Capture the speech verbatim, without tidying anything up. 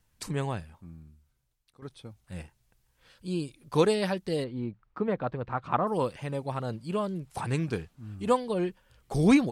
투명화예요. 음. 그렇죠. 예. 이 거래할 때 이 금액 같은 거 다 가로로 해내고 하는 이런 관행들 음. 이런 걸 거의 못